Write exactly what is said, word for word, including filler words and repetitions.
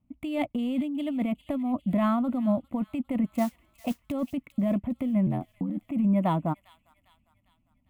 കിട്ടിയ ഏതെങ്കിലും രക്തമോ ദ്രാവകമോ പൊട്ടിത്തെറിച്ച എക്ടോപിക് ഗർഭത്തിൽ നിന്ന് ഉരുത്തിരിഞ്ഞതാകാം.